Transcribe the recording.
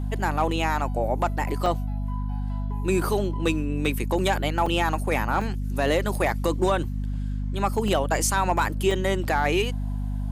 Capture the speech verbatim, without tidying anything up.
biết là Launia nó có bật lại được không. Mình không mình mình phải công nhận đấy, Launia nó khỏe lắm, về lết nó khỏe cực luôn. Nhưng mà không hiểu tại sao mà bạn Kiên lên cái